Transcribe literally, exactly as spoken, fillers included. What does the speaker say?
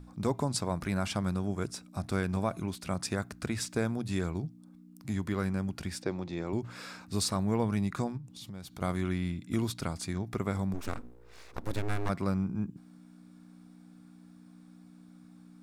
Dokonca vám prinášame novú vec a to je nová ilustrácia k tristému dielu, k jubilejnému tristému dielu. So Samuelom Rinikom sme spravili ilustráciu prvého muža a budeme mať len